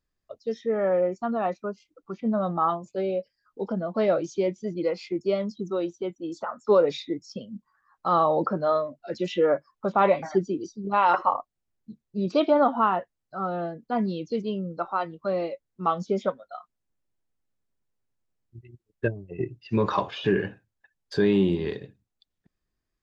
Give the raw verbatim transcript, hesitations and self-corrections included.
就是相对来说是不是那么忙，所以我可能会有一些自己的时间去做一些自己想做的事情。呃，我可能呃就是会发展一些自己的兴趣爱好。你你这边的话，呃，那你最近的话，你会忙些什么呢？在期末考试，所以